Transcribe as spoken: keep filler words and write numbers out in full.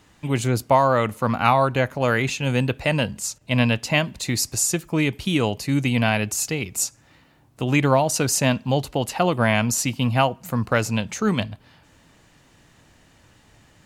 Language was borrowed from our Declaration of Independence in an attempt to specifically appeal to the United States. The leader also sent multiple telegrams seeking help from President Truman.